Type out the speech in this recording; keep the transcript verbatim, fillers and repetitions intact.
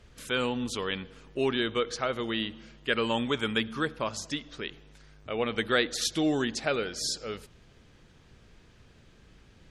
films or in audiobooks, however we get along with them, they grip us deeply. Uh, one of the great storytellers of